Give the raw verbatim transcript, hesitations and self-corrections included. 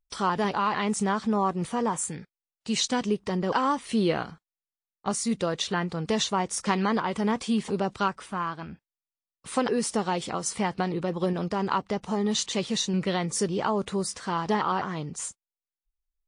Trader A eins nach Norden verlassen. Die Stadt liegt an der A vier. Aus Süddeutschland und der Schweiz kann man alternativ über Prag fahren. Von Österreich aus fährt man über Brünn und dann ab der polnisch-tschechischen Grenze die Autostrada A eins.